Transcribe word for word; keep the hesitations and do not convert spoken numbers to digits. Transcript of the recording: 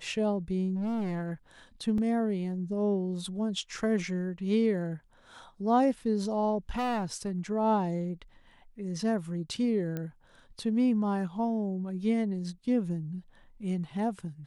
shall be near to Marion those once treasured here. Life is all past and dried is every tear. To me my home again is given in heaven.